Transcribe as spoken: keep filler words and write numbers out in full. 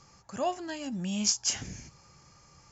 кровная месть